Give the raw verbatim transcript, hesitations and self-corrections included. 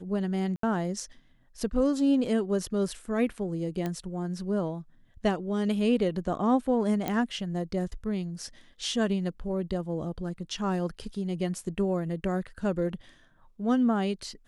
when a man dies, supposing it was most frightfully against one's will, that one hated the awful inaction that death brings, shutting the poor devil up like a child kicking against the door in a dark cupboard, one might,